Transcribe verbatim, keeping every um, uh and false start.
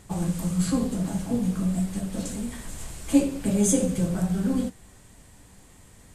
Ho riconosciuto ad alcuni commentatori che, per esempio, quando lui